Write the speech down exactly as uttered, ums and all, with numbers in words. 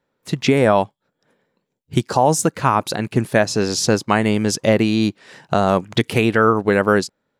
to jail. He calls the cops and confesses, says, my name is Eddie uh, Decatur, whatever.